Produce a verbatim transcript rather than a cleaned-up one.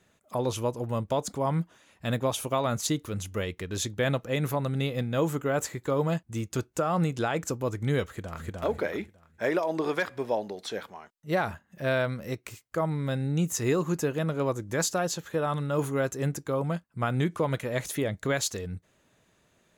alles wat op mijn pad kwam. En ik was vooral aan het sequence breken. Dus ik ben op een of andere manier in Novigrad gekomen die totaal niet lijkt op wat ik nu heb gedaan. gedaan Oké, okay. Hele andere weg bewandeld, zeg maar. Ja, um, ik kan me niet heel goed herinneren wat ik destijds heb gedaan om Novigrad in te komen. Maar nu kwam ik er echt via een quest in.